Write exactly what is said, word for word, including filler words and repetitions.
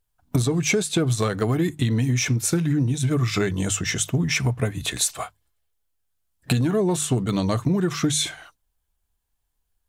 За участие в заговоре, имеющем целью низвержение существующего правительства. Генерал, особенно нахмурившись,